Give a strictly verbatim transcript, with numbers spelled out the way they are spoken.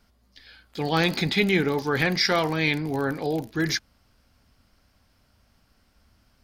The line continued over Henshaw Lane where an old bridge